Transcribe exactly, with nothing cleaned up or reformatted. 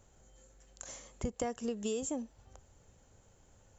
ты так любезен